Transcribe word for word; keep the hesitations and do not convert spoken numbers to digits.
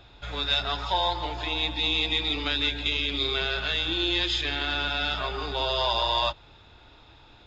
أخاه في دين الملك إلا أن يشاء الله